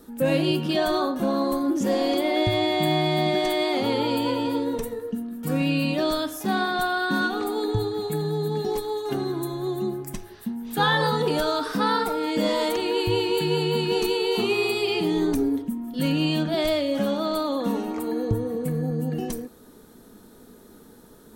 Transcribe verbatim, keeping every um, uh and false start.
Break your bones and free your soul. Follow your heart and leave it all.